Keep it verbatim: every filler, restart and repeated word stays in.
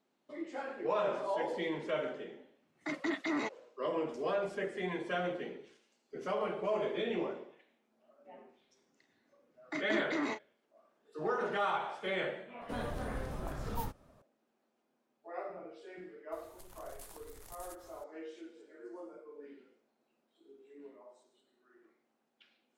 What are you trying to do? one, sixteen and seventeen. Romans one, sixteen and seventeen. Can someone quote it? Anyone? Stand. It's the word of God. Stand. For I am not ashamed of the gospel of Christ, for the power of salvation to everyone that believeth, to the Jew and also to the Greek.